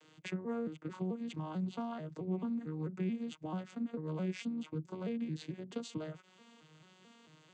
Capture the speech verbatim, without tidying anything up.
Which arose before his mind's eye of the woman who would be his wife and her relations with the ladies he had just left.